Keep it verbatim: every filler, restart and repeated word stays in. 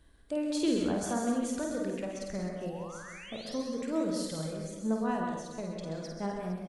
There, too, I saw many splendidly dressed Colonel Hayes that told the drollest stories and the wildest fairy tales without end.